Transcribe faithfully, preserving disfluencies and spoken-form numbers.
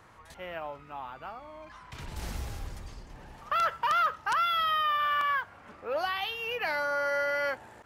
Hell nah, dog. Later!